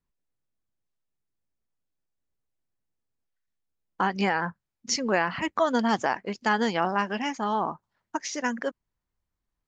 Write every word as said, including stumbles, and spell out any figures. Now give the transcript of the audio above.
아니야. 친구야, 할 거는 하자. 일단은 연락을 해서 확실한